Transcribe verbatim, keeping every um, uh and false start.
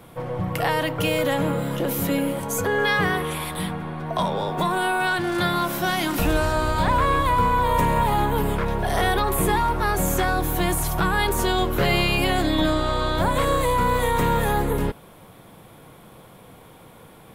Gotta get out of here tonight. Oh, I wanna run off and fly, and I'll tell myself it's fine to be alone.